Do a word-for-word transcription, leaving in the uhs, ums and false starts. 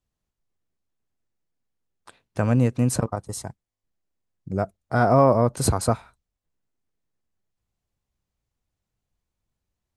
تمانية اتنين سبعة تسعة. لا، اه اه اه تسعة صح.